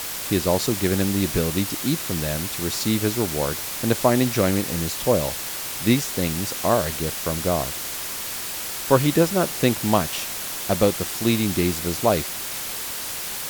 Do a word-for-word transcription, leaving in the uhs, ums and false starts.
He has also given him the ability to eat from them, to receive his reward, and to find enjoyment in his toil. These things are a gift from God. For he does not think much about the fleeting days of his life,